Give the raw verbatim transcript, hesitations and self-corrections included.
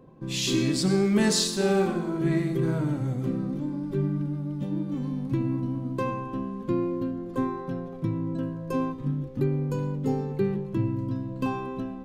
She's a mystery girl.